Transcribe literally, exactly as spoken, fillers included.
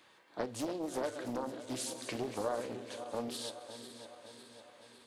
А день за окном истлевает, он